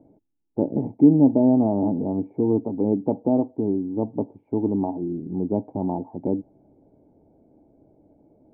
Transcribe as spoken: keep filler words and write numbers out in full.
فاحكي لنا بقى انا يعني الشغل، طب انت بتعرف تظبط الشغل مع المذاكرة مع الحاجات دي؟